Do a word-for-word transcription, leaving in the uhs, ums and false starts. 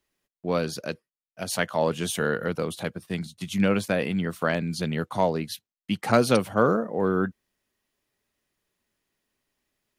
was a, a psychologist or, or those type of things. Did you notice that in your friends and your colleagues because of her, or?